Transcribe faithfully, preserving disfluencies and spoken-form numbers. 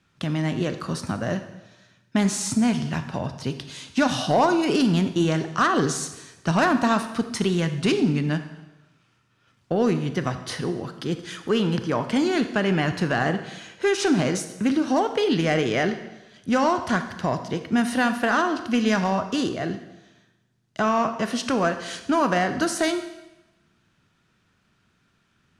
mina elkostnader. Men snälla Patrik, jag har ju ingen el alls. Det har jag inte haft på tre dygn. Oj, det var tråkigt och inget jag kan hjälpa dig med tyvärr. Hur som helst, vill du ha billigare el? Ja tack Patrik, men framför allt vill jag ha el. Ja, jag förstår. Nåväl, då sänk